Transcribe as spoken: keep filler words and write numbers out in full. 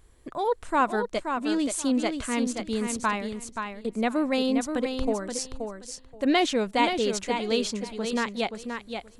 An old proverb old that proverb really that seems really at times to be inspired. Be inspired. It never rains, it never but, rains it but it pours. The measure of that the measure day's of tribulations that was not yet. Was not yet.